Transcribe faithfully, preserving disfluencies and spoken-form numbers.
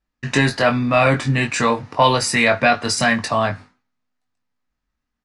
introduced a mode-neutral policy about the same time.